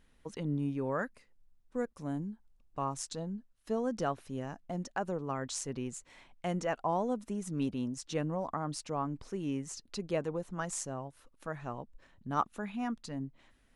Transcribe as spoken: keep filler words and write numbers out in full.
in New York, Brooklyn, Boston, Philadelphia, and other large cities, and at all of these meetings General Armstrong pleased, together with myself, for help, not for Hampton,